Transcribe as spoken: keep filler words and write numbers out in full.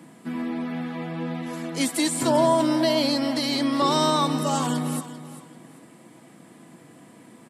Ist die Sonne in die Mond warf.